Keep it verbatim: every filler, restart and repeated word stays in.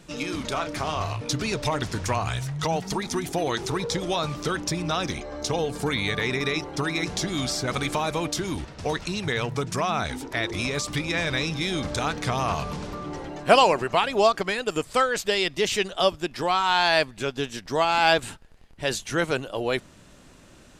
U dot com. To be a part of the drive, call three three four, three two one, one three nine zero, toll free at eight eight eight, three eight two, seven five zero two, or email the drive at E S P N A U dot com. Hello, everybody. Welcome into the Thursday edition of The Drive. The Drive has driven away